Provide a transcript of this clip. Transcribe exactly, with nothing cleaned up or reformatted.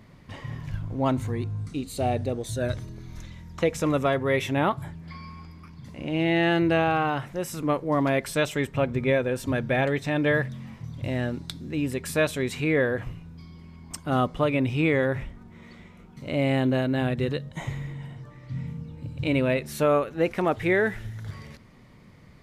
one for each side, double set. Take some of the vibration out. And uh, this is my, where my accessories plug together. This is my battery tender, and these accessories here uh, plug in here. And uh, now I did it. Anyway, so they come up here.